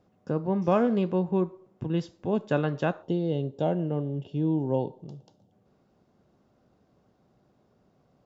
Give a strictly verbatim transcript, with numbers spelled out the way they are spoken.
Kebun Baru Neighborhood Police Post, Jalan Jati and Cairnhill Road.